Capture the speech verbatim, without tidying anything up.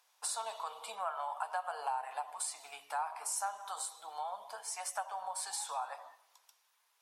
persone continuano ad avallare la possibilità che Santos Dumont sia stato omosessuale.